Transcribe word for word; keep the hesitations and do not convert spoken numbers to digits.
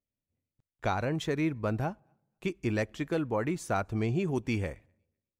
कारण शरीर बंधा कि इलेक्ट्रिकल बॉडी साथ में ही होती है?